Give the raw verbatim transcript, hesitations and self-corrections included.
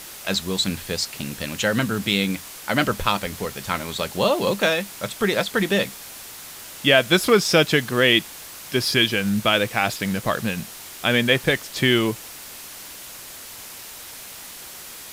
as Wilson Fisk Kingpin, which I remember being, I remember popping for at the time. It was like, whoa, okay, that's pretty, that's pretty big. Yeah, this was such a great decision by the casting department. I mean, they picked two